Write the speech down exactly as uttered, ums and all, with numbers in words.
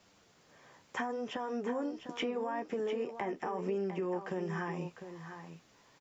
Tan Chan Boon, J Y Pillay and Alvin Yeo Khirn Hai.